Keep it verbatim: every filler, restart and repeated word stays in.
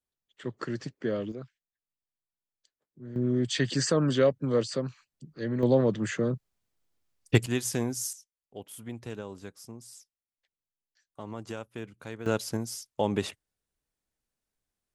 Çok kritik bir yerde. Ee, çekilsem mi cevap mı versem? Emin olamadım şu an. Çekilirseniz otuz bin T L alacaksınız. Ama cevap verir kaybederseniz on beş